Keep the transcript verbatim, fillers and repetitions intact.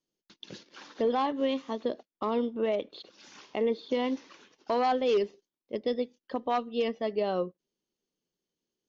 The library has an unabridged edition, or at least they did a couple of years ago.